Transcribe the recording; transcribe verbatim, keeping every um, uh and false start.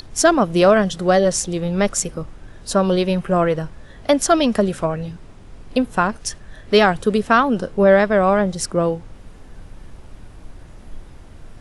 Some of the orange dwellers live in Mexico, some live in Florida, and some in California. In fact, they are to be found wherever oranges grow.